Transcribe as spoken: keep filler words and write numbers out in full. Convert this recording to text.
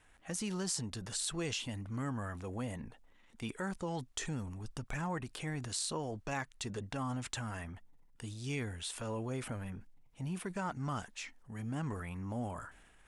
As he listened to the swish and murmur of the wind, the earth-old tune with the power to carry the soul back to the dawn of time, the years fell away from him, and he forgot much, remembering more.